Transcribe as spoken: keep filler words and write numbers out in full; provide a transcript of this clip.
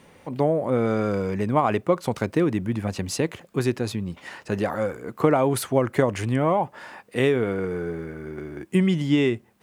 dont euh, les Noirs à l'époque sont traités au début du vingtième siècle aux États-Unis. C'est-à-dire euh, Colehouse Walker junior est euh, humilié